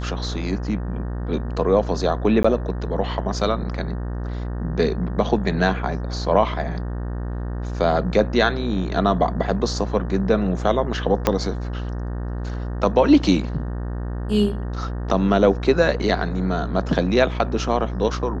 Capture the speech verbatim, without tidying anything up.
شخصيتي ب بطريقة فظيعة، كل بلد كنت باروحها مثلًا كانت ب باخد منها حاجة الصراحة يعني. فبجد يعني أنا ب باحب السفر جدًا وفعلًا مش هابطّل أسافر. طب باقول لِك إيه، إيه؟ طب ما لو كده يعني ما ما تخلّيها لحد شهر حداشر